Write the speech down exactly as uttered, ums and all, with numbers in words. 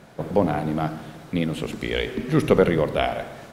buonanima Nino Sospiri, giusto per ricordare.